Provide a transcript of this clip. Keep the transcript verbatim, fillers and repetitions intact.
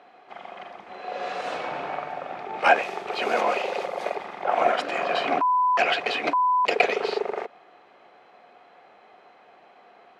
Vale, yo me voy. Vámonos, tío, yo soy un... Ya lo sé que soy un... ¿Qué queréis?